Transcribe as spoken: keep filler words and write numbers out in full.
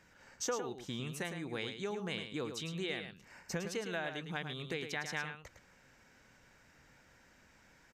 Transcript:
受评赞誉为优美又精炼，呈现了林怀民对家乡